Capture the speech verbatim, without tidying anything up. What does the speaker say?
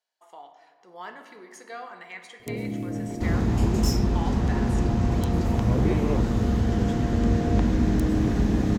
The one a few weeks ago on the hamster cage was hysterical. All the best.